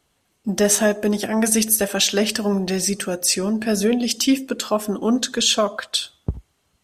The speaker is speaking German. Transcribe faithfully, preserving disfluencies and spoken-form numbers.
Deshalb bin ich angesichts der Verschlechterung der Situation persönlich tief betroffen und geschockt.